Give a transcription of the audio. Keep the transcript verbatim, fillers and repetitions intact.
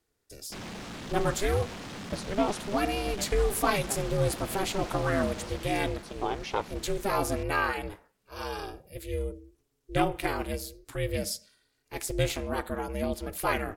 Number two, he lost twenty-two fights into his professional career, which began in two thousand nine. Uh, if you don't count his previous exhibition record on The Ultimate Fighter.